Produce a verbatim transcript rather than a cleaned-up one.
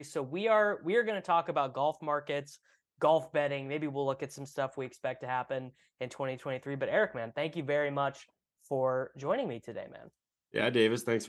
So we are we are going to talk about golf markets, golf betting. Maybe we'll look at some stuff we expect to happen in twenty twenty-three. But Eric, man, thank you very much for joining me today, man. Yeah, Davis, thanks